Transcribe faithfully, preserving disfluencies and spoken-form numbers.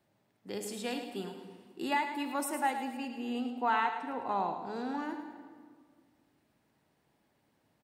Desse jeitinho. E aqui você vai dividir em quatro, ó, uma,